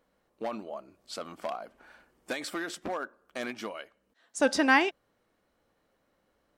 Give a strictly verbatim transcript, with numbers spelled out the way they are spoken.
one one seven five. Thanks for your support and enjoy. So tonight,